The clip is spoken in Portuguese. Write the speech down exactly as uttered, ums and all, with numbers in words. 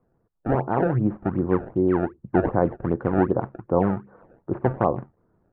há um risco de você deixar de comer carboidrato. Então, por isso que eu falo,